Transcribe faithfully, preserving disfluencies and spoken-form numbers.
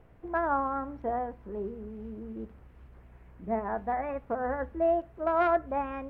my arms asleep. The very first lick, Lord, then